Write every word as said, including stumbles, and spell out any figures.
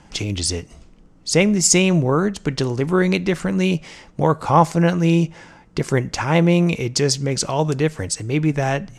changes it. Saying the same words, but delivering it differently, more confidently, different timing, it just makes all the difference. And maybe that